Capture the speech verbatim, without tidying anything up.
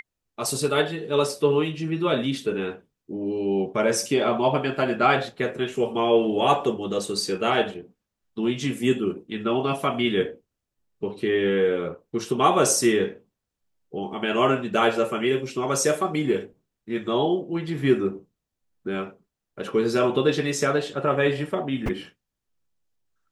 A sociedade ela se tornou individualista, né? O, parece que a nova mentalidade quer transformar o átomo da sociedade no indivíduo e não na família, porque costumava ser a menor unidade da família costumava ser a família e não o indivíduo, né? As coisas eram todas gerenciadas através de famílias.